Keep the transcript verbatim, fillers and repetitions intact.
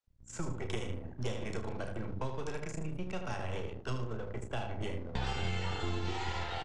Su pequeña, ya ha querido compartir un poco de lo que significa para él todo lo que está viviendo.